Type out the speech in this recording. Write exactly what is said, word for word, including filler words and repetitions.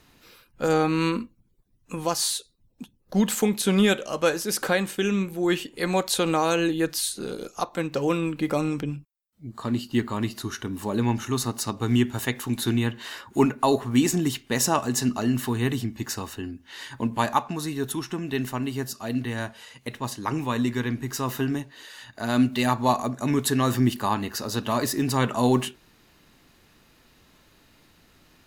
ähm, was gut funktioniert, aber es ist kein Film, wo ich emotional jetzt äh, up and down gegangen bin. Kann ich dir gar nicht zustimmen. Vor allem am Schluss hat es bei mir perfekt funktioniert und auch wesentlich besser als in allen vorherigen Pixar-Filmen. Und bei Up muss ich dir zustimmen, den fand ich jetzt einen der etwas langweiligeren Pixar-Filme. Ähm, der war emotional für mich gar nichts. Also da ist Inside Out